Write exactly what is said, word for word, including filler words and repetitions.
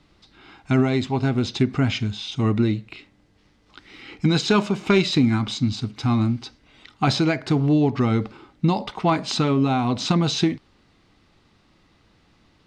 erase whatever's too precious or oblique. In the self-effacing absence of talent, I select a wardrobe not quite so loud, summer suit